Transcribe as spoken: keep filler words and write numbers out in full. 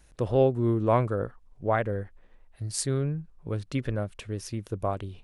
The hole grew longer, wider, and soon was deep enough to receive the body.